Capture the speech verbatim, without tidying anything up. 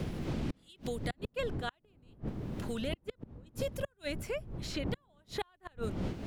এই বোটানিক্যাল গার্ডেনে ফুলের যে বৈচিত্র্য রয়েছে সেটা অসাধারণ।